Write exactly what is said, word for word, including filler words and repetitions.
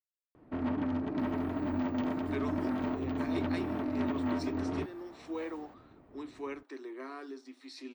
Pero eh, hay hay, eh, los pacientes tienen un fuero muy fuerte, legal, es difícil